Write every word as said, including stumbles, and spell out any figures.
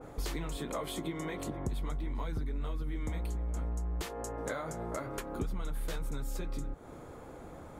Swing und steht auf, schicki Mickey. Ich mag die Mäuse genauso wie Mickey. Ja, ja, grüß meine Fans in der City.